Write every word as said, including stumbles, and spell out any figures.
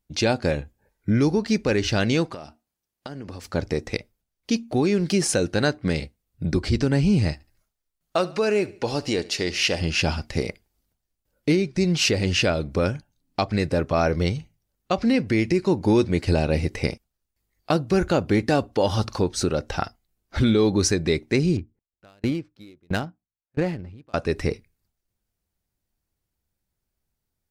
जाकर लोगों की परेशानियों का अनुभव करते थे कि कोई उनकी सल्तनत में दुखी तो नहीं है। अकबर एक बहुत ही अच्छे शहंशाह थे। एक दिन शहंशाह अकबर अपने दरबार में अपने बेटे को गोद में खिला रहे थे। अकबर का बेटा बहुत खूबसूरत था। लोग उसे देखते ही तारीफ किए बिना रह नहीं पाते थे।